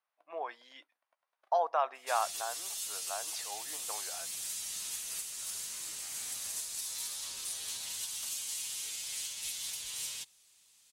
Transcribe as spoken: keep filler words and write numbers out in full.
莫伊，澳大利亚男子篮球运动员。